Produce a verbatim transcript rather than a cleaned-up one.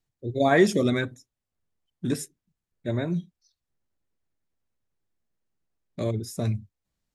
هو عايش ولا مات؟ لسه كمان. اه، لسه ثانية.